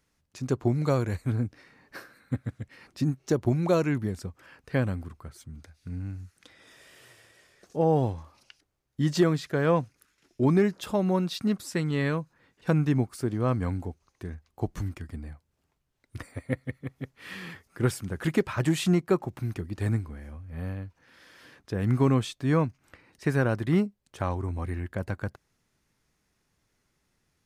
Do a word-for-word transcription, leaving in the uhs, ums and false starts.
진짜 봄, 가을에는 진짜 봄, 가을을 위해서 태어난 그룹 같습니다. 음. 어, 이지영 씨가요. 오늘 처음 온 신입생이에요. 현디 목소리와 명곡들 고품격이네요. 네. 그렇습니다. 그렇게 봐주시니까 고품격이 되는 거예요. 예. 자, 임건호 씨도요. 세 살 아들이 좌우로 머리를 까딱까딱